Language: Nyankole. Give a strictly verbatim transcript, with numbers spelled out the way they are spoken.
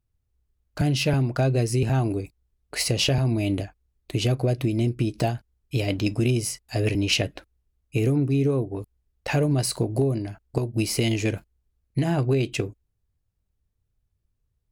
kandi shaaha mukaaga z'eihangwe kuhisa shaaha mwenda twiija kuba twine empiita ya degrees abiri n'ishatu. Era omu bwire obwo tihariho masiko goona g'okugwisa enjura. Nahabwekyo